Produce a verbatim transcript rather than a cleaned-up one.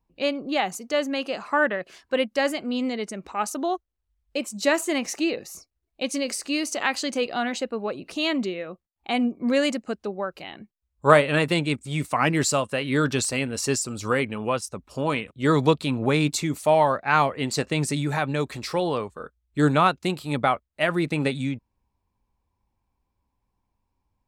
And yes, it does make it harder, but it doesn't mean that it's impossible. It's just an excuse. It's an excuse to actually take ownership of what you can do and really to put the work in. Right. And I think if you find yourself that you're just saying the system's rigged and what's the point, you're looking way too far out into things that you have no control over. You're not thinking about everything that you